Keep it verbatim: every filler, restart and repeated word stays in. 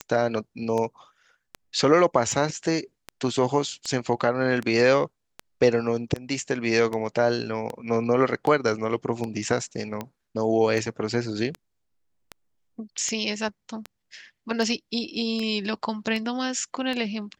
está, no, no, solo lo pasaste, tus ojos se enfocaron en el video, pero no entendiste el video como tal, no, no, no lo recuerdas, no lo profundizaste, no, no hubo ese proceso, ¿sí? Sí, exacto. Bueno, sí, y, y lo comprendo más con el ejemplo